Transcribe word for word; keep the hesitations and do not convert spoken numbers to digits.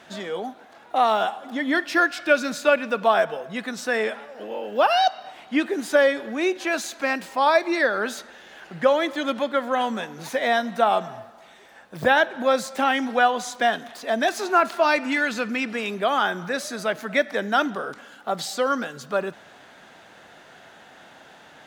you. Uh, your, your church doesn't study the Bible. You can say, what? You can say, we just spent five years going through the book of Romans, and um, that was time well spent. And this is not five years of me being gone. This is, I forget the number of sermons, but it